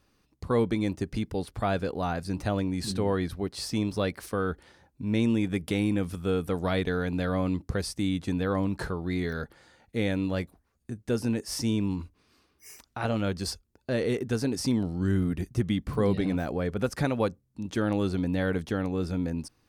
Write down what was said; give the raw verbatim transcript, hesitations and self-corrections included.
probing into people's private lives and telling these mm-hmm. stories, which seems like for mainly the gain of the the writer and their own prestige and their own career. And like, it doesn't it seem, I don't know, just it doesn't it seem rude to be probing yeah. in that way? But that's kind of what journalism and narrative journalism and